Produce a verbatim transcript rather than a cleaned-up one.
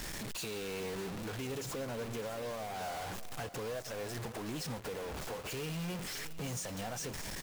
que los líderes puedan haber llegado a, al poder a través del populismo, pero ¿por qué ensañar a